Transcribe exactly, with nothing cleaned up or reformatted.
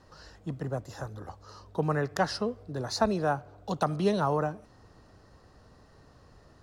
y privatizándolos, como en el caso de la sanidad o también ahora